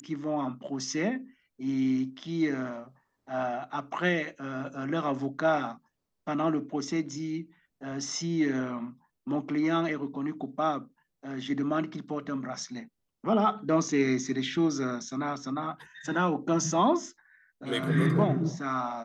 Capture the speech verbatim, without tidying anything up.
qui vont en procès et qui, euh, euh, après, euh, leur avocat, pendant le procès, dit euh, si euh, mon client est reconnu coupable, euh, je demande qu'il porte un bracelet. Voilà, donc c'est des choses, ça n'a ça n'a aucun sens. Euh, mais bon, ça,